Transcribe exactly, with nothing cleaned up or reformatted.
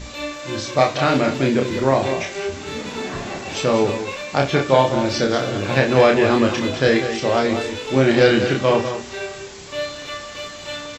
It's about time I cleaned up the garage. So I took off and I said I, I had no idea how much it would take, so I went ahead and took off